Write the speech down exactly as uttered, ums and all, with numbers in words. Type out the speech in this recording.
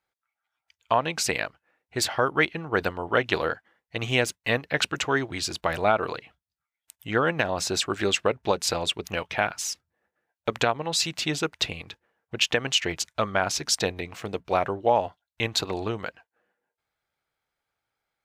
On exam, his heart rate and rhythm are regular, and he has end expiratory wheezes bilaterally. Urinalysis reveals red blood cells with no casts. Abdominal C T is obtained, which demonstrates a mass extending from the bladder wall into the lumen.